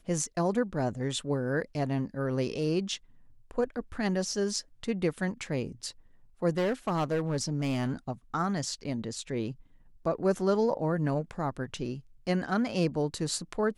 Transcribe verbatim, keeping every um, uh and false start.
His elder brothers were, at an early age, put apprentices to different trades, for their father was a man of honest industry, but with little or no property, and unable to support